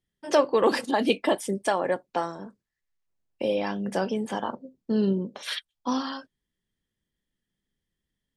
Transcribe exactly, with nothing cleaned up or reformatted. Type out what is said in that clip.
적으로 가니까 진짜 어렵다. 외향적인 사람. 음. 아,